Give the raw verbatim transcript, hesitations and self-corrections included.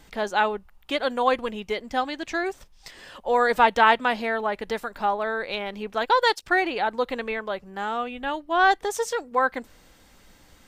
because I would get annoyed when he didn't tell me the truth. Or if I dyed my hair like a different color and he'd be like, oh, that's pretty, I'd look in the mirror and be like, no, you know what? This isn't working.